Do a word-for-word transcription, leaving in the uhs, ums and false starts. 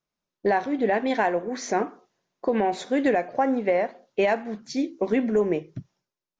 La rue de l'Amiral Roussin commence rue de la Croix-Nivert et aboutit rue Blomet.